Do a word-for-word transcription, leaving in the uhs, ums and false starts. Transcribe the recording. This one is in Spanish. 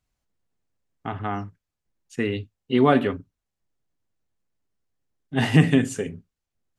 Ajá, sí, igual yo. Sí.